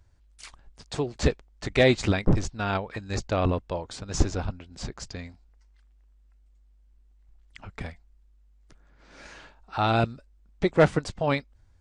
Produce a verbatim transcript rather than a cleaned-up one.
The tooltip to gauge length is now in this dialog box, and this is one hundred sixteen. Okay. Um, big reference point,